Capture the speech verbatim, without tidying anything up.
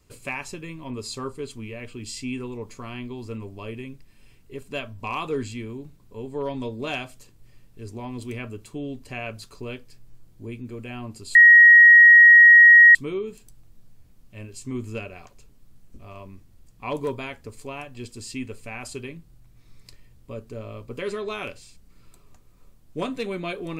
faceting on the surface, we actually see the little triangles and the lighting. If that bothers you, over on the left, as long as we have the tool tabs clicked, we can go down to smooth, and it smooths that out. Um, I'll go back to flat just to see the faceting, but uh, but there's our lattice. One thing we might want to